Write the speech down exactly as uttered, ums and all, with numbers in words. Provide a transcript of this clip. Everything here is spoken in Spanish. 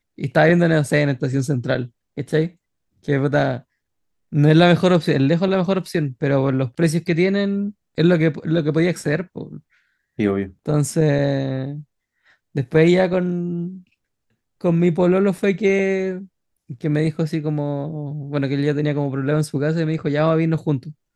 y estaba viendo, no sé, en Estación Central, ¿cachai? Que puta, no es la mejor opción, lejos la mejor opción, pero por los precios que tienen es lo que, lo que podía acceder, po. Sí, obvio. Entonces, después ya con, con mi pololo fue que, que me dijo así como, bueno, que él ya tenía como problema en su casa y me dijo, ya vamos a irnos juntos.